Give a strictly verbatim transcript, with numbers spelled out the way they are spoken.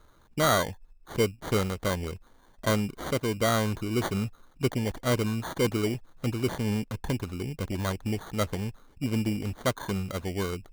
"Now," said Turner calmly, and settled down to listen, looking at Adams steadily and listening attentively that he might miss nothing, even the inflection of a word.